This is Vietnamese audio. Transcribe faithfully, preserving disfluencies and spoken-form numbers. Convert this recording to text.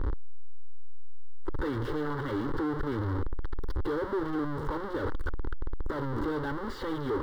Tỳ kheo hãy tu thiền, chớ buông lung phóng dật, cần chơ đắm say dục,